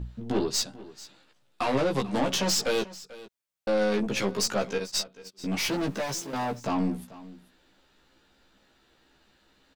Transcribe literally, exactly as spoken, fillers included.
відбулося. Але водночас е, е, він почав пускати машини Тесла, там